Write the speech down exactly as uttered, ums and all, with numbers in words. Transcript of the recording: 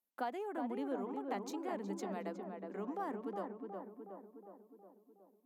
கதையோட முடிவு ரொம்ப டச்சிங்கா இருந்துச்சு மேடம். ரொம்ப அற்புதம்.